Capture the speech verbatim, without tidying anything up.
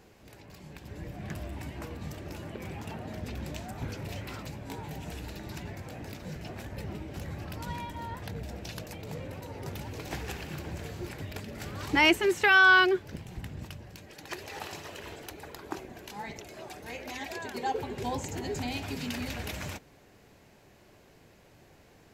Nice and strong. All right, right now to get up and close to the tank, you can hear the